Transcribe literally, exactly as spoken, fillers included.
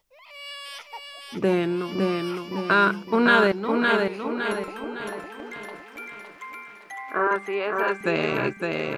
De no, de no, de ah, una ah, de no, una de no, una de no, una de no. Ah, sí, esa es de, es de